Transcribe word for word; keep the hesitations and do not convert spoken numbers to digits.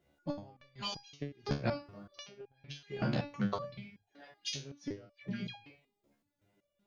آبی خوشگلی دارم، چرا بهش خیانت میکنی؟ چرا زیاد میگی؟